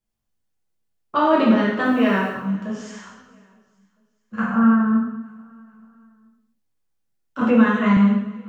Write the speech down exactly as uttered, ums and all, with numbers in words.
Oh, di Batam ya, pantes. Heeh. Kopi makan.